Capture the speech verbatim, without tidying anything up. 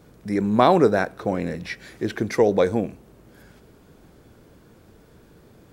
The amount of that coinage is controlled by whom?